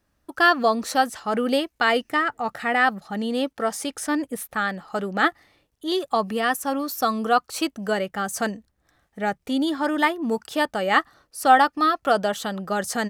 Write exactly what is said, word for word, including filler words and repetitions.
रावका वंशजहरूले पाइका अखाडा भनिने प्रशिक्षण स्थानहरूमा यी अभ्यासहरू संरक्षित गरेका छन् र तिनीहरूलाई मुख्यतया सडकमा प्रदर्शन गर्छन्।